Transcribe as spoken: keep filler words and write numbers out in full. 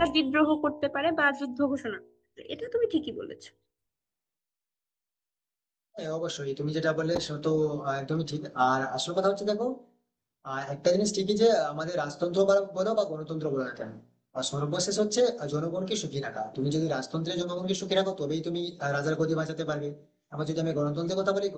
বিদ্রোহ করতে পারে বা যুদ্ধ ঘোষণা, এটা তুমি ঠিকই বলেছো। হ্যাঁ, অবশ্যই তুমি যেটা বললে সে তো আহ, একদমই ঠিক। আর আসল কথা হচ্ছে দেখো, আহ, একটা জিনিস ঠিকই যে আমাদের রাজতন্ত্র বলো বলো বা গণতন্ত্র বলো না কেন, আর সর্বশেষ হচ্ছে আহ, জনগণকে সুখী রাখা। তুমি যদি রাজতন্ত্রে জনগণকে সুখী রাখো তবেই তুমি আহ, রাজার গদি বাঁচাতে পারবে। আবার যদি আমি গণতন্ত্রের কথা বলি,